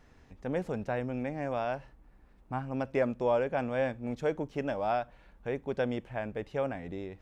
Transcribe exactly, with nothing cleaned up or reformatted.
จะไม่สนใจมึงได้ไงวะมาเรามาเตรียมตัวด้วยกันเว้ยมึงช่วยกูคิดหน่อยว่าเฮ้ยกูจะมีแพลนไปเที่ยวไหนดี